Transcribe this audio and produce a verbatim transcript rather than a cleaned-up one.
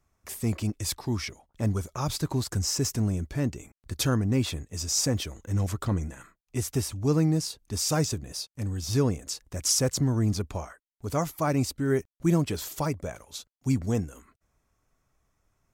Thinking is crucial, and with obstacles consistently impending, determination is essential in overcoming them. It's this willingness, decisiveness, and resilience that sets Marines apart. With our fighting spirit, we don't just fight battles, we win them.